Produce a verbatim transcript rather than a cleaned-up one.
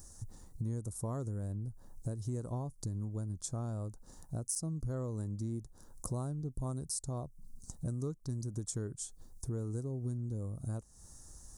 near the farther end, that he had often, when a child, at some peril indeed, climbed upon its top, and looked into the church through a little window at